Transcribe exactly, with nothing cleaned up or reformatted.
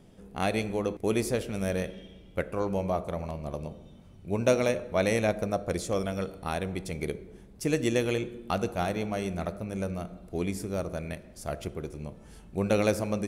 Aryankode police സ്റ്റേഷന് നേരെ petrol bomb ആക്രമണം നടന്നു. ഗുണ്ടകളെ വലയിലാക്കുന്ന പരിശോധനകൾ ആരംഭിച്ചെങ്കിലും ചില ജില്ലകളിൽ അത് കാര്യമായി നടക്കുന്നില്ലെന്ന് പോലീസുകാർ തന്നെ സാക്ഷ്യപ്പെടുത്തുന്നു. ഗുണ്ടകളെ സംബന്ധിച്ച്